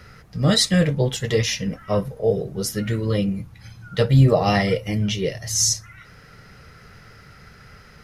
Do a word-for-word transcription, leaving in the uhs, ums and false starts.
The most notable tradition of all was the dueling W I N G S.